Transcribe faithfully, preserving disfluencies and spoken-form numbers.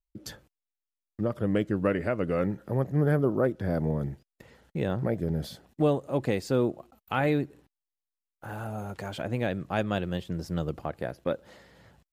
I'm not going to make everybody have a gun. I want them to have the right to have one. Yeah. My goodness. Well, okay, so I, uh, gosh, I think I I might have mentioned this in another podcast, but